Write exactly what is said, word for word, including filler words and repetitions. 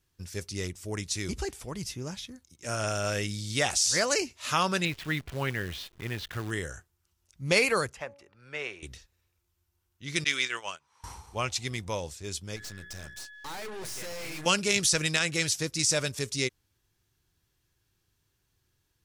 fifty-eight, forty-two. He played forty-two last year? Uh, yes. Really? How many three-pointers in his career? Made or attempted? Made. You can do either one. Why don't you give me both, his makes and attempts? I will say... One game, seventy-nine games, fifty-seven, fifty-eight.